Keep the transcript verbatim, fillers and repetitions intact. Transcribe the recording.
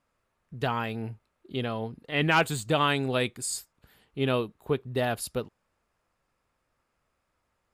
dying, you know, and not just dying like, you know, quick deaths, but